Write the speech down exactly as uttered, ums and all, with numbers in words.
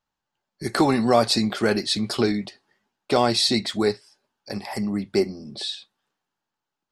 Her current writing credits include Guy Sigsworth and Henry Binns.